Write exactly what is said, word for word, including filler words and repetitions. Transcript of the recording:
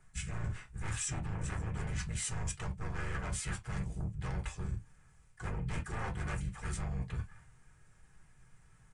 Versés dans un vent de réjouissance temporaire à certains groupes d'entre eux, comme décor de la vie présente,